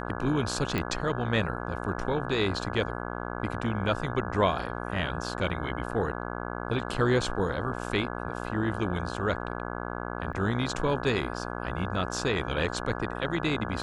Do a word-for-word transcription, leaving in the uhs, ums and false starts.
It blew in such a terrible manner that for twelve days together we could do nothing but drive, and, scudding way before it, let it carry us wherever fate and the fury of the winds directed. And during these twelve days, I need not say that I expected every day to be